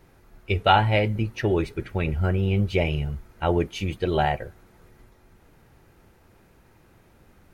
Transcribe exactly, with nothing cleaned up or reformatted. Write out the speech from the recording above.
If I had the choice between honey and jam, I would choose the latter.